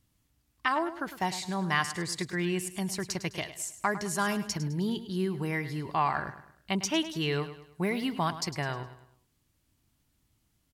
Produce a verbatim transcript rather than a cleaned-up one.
Our professional master's degrees and certificates are designed to meet you where you are and take you where you want to go.